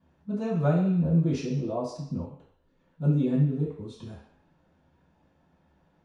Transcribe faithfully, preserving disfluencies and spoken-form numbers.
but their vain ambition lasted not, and the end of it was death.